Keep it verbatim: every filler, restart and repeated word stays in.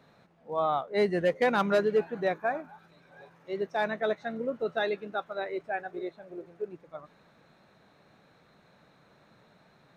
Wow, এই যে দেখেন আমরা যদি একটু দেখাই, এই যে চায়না কালেকশন গুলো, তো চাইলে কিন্তু আপনারা এই চায়না ভেরিয়েশন গুলো কিন্তু নিতে পারবেন।